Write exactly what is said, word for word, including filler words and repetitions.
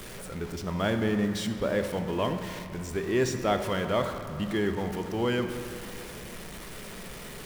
En dit is naar mijn mening super erg van belang. Dit is de eerste taak van je dag. Die kun je gewoon voltooien.